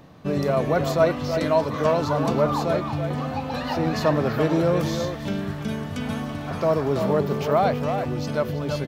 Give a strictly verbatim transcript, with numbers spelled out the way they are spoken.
The uh, website, seeing all the girls on the website, seeing some of the videos, I thought it was worth a try. It was definitely